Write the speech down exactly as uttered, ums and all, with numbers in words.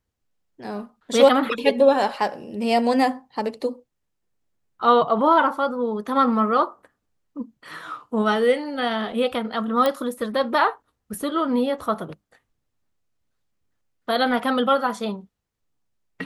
اه مش وهي هو كمان كان بيحب حبته. بقى ح... اللي هي منى حبيبته. اه ابوها رفضه ثمان مرات. وبعدين آه، هي كان قبل ما هو يدخل السرداب بقى وصل له ان هي اتخطبت، فقال انا هكمل برضه عشان